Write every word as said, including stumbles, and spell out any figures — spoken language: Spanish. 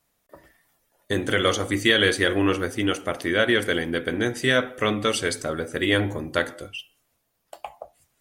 Entre los oficiales y algunos vecinos partidarios de la independencia pronto se establecerían contactos.